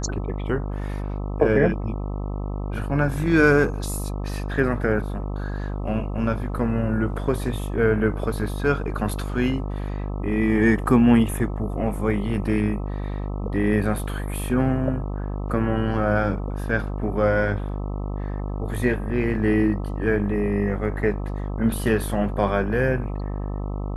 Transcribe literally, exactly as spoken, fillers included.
architecture. Euh, Ok. genre, on a vu, euh, c- c'est très intéressant. On, on a vu comment le processus, euh, le processeur est construit et comment il fait pour envoyer des, des instructions, comment euh, faire pour, euh, pour gérer les, euh, les requêtes, même si elles sont en parallèle.